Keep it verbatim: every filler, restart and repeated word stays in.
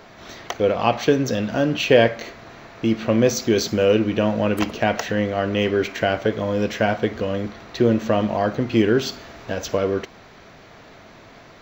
Go to options and uncheck the promiscuous mode. We don't want to be capturing our neighbor's traffic, only the traffic going to and from our computers. That's why we're